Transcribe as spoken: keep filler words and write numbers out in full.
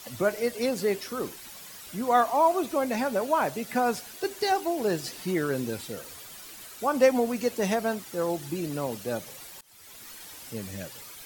but it is a truth. You are always going to have that. Why? Because the devil is here in this earth. One day when we get to heaven, there will be no devil in heaven.